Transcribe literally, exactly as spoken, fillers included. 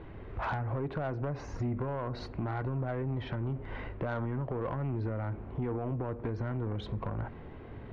پرهای تو از بس زیباست مردم برای نشانی در میان قرآن میذارن یا با اون باد بزن درست میکنن.